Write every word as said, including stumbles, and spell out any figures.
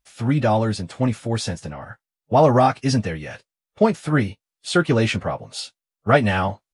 three dollars and twenty-four cents dinar, while Iraq isn't there yet. Point three. Circulation problems. Right now,